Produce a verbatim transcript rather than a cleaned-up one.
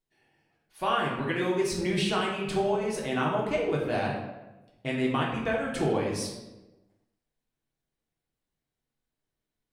Fine, we're gonna go get some new shiny toys, and I'm okay with that. And they might be better toys,